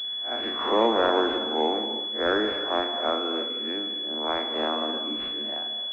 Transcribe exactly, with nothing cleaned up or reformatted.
After twelve hours of bowling, Darius climbed out of the canoe and lied down on the beach to nap.